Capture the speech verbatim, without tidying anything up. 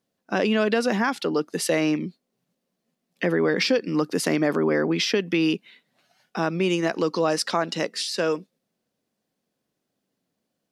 Uh, you know, it doesn't have to look the same everywhere. It shouldn't look the same everywhere. We should be uh, meeting that localized context. So